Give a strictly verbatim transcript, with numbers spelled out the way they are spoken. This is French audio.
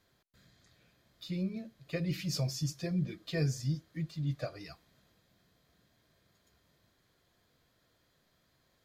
King qualifie son système de quasi-utilitarien.